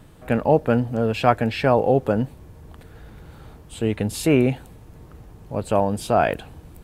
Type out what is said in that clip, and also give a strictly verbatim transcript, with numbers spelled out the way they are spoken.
Shotgun open, there's a shotgun shell open, so you can see what's all inside.